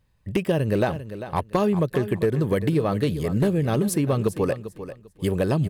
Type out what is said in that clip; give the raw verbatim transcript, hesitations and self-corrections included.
வட்டிக்காரங்கலாம் அப்பாவி மக்கள் கிட்ட இருந்து வட்டிய வாங்க என்ன வேணாலும் செய்வாங்க போல. இவங்கெல்லாம்